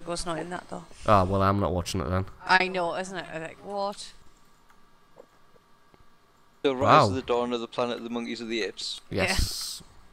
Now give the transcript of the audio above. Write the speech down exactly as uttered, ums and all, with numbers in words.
Go's not in that though. Oh well, I'm not watching it then. I know, isn't it? I'm like, what? The Rise wow. of the Dawn of the Planet of the Monkeys and the Apes. Yes. Yeah.